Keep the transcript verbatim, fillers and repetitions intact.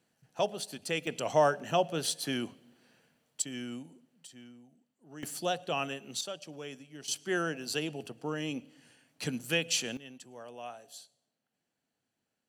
Help us to take it to heart and help us to, to, to reflect on it in such a way that your Spirit is able to bring conviction into our lives.